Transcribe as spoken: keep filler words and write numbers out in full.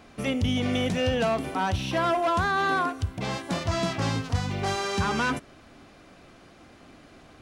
In the middle of a shower, I'm a